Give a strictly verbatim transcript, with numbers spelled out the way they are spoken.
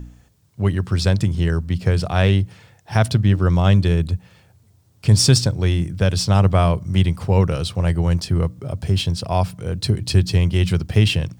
what you're presenting here, because I have to be reminded consistently that it's not about meeting quotas when I go into a, a patient's off uh, to, to to engage with a patient.